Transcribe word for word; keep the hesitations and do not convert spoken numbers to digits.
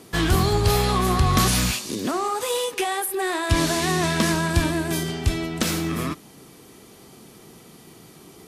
No digas nada.